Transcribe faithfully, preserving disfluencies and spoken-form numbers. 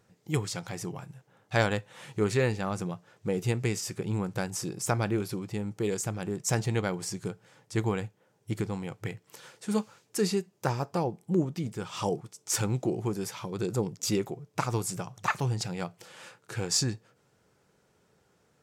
又想开始玩了。还有嘞，有些人想要什么，每天背十个英文单词，三百六十五天背了三千六百五十个，结果嘞一个都没有背。所以说这些达到目的的好成果或者是好的这种结果，大家都知道，大家都很想要，可是